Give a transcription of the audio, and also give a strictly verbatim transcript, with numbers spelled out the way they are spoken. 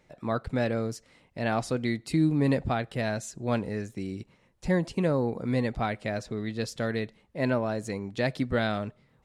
Mark Meadows, and I also do two minute podcasts. One is the Tarantino Minute Podcast, where we just started analyzing Jackie Brown